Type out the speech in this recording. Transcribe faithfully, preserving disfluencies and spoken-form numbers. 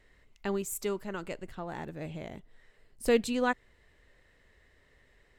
and we still cannot get the color out of her hair. So do you like